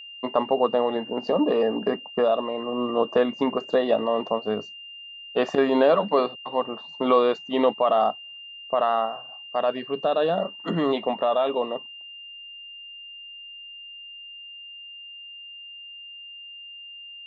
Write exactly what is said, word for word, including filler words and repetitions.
tampoco tengo la intención de, de quedarme en un hotel cinco estrellas, ¿no? Entonces, ese dinero, pues, mejor lo destino para, para, para disfrutar allá y comprar algo, ¿no?